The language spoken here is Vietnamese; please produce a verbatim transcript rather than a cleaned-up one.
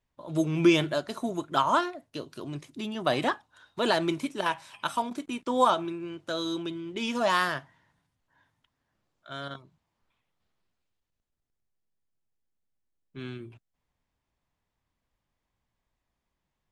Vùng miền ở cái khu vực đó á, kiểu kiểu mình thích đi như vậy đó. Với lại mình thích là à, không thích đi tour, mình từ mình đi thôi à. Ờ, ừ.